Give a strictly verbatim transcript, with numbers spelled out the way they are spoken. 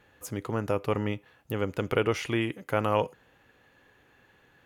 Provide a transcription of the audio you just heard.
tými komentátormi, neviem, ten predošlý kanál